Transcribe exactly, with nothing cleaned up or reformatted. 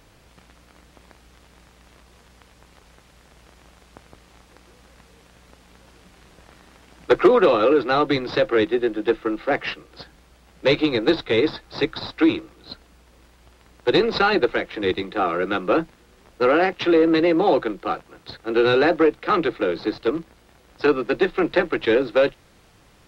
The crude oil has now been separated into different fractions, making in this case six streams. But inside the fractionating tower, remember, there are actually many more compartments and an elaborate counterflow system so that the different temperatures virtually